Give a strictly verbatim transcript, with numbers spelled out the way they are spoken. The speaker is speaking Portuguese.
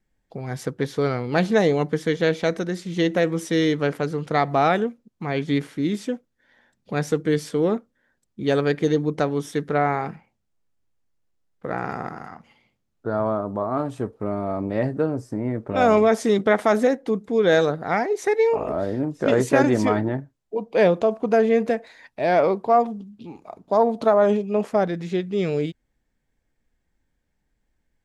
com essa pessoa, não. Imagina aí, uma pessoa já é chata desse jeito, aí você vai fazer um trabalho mais difícil com essa pessoa e ela vai querer botar você pra, pra... Pra baixo, pra merda, assim, Não, pra. assim, pra fazer tudo por ela. Aí seria um... Aí, não- Se, aí se, tá a- demais, se- né? o, é, o tópico da gente é, é o qual, qual trabalho a gente não faria de jeito nenhum.